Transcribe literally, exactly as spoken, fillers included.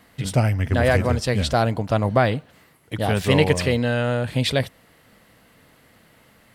De Staringmaker. Nou ja, ik wou net zeggen, ja. Staring komt daar nog bij. Ik ja, vind, vind wel, ik het uh, geen, uh, geen slecht